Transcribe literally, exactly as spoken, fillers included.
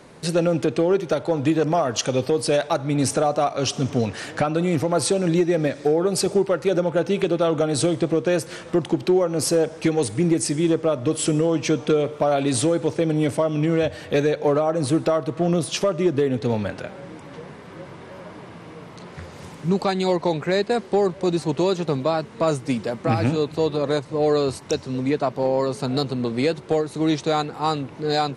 njëzet e nëntë tetorit i takon ditë e març, ka do thotë se administrata është në punë. Ka ndonjë informacion në lidhje me orën se kur Partia Demokratike do të organizojë këtë protestë për të kuptuar nëse kjo mosbindje civile pra do të synojë që të paralizojë, po themi në një farë mënyre, edhe orarin zyrtar të punës, çfarë dihet deri në këtë moment? Nuk ka një orë konkrete, por po diskutohet që të mbahet pas dite. Pra mm-hmm. që do të thotë rreth orës tetëmbëdhjetë apo orës nëntëmbëdhjetë, por sigurisht janë janë